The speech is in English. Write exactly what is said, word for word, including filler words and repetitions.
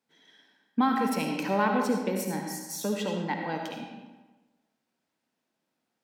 Marketing, collaborative business, social networking.